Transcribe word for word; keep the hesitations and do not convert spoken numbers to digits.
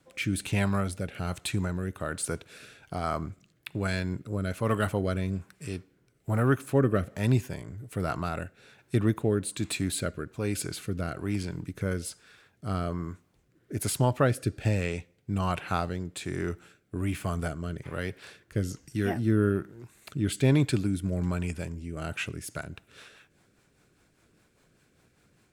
choose cameras that have two memory cards. That um, when when I photograph a wedding, it when I photograph anything for that matter, it records to two separate places for that reason, because um, it's a small price to pay not having to refund that money, right? Because you're yeah. you're you're standing to lose more money than you actually spend.